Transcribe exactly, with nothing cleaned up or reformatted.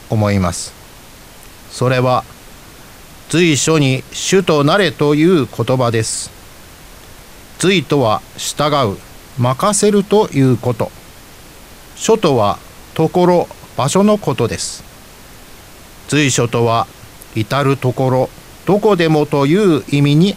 思います。それは随所に主となれという言葉です。随とは従う、任せるということ。所とはところ、場所のことです。随所とは至るところ、どこでもという意味に